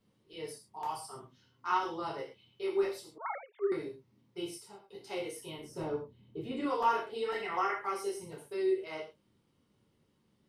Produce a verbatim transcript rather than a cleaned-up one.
is awesome. I love it. It whips right through these tough potato skins. So if you do a lot of peeling and a lot of processing of food at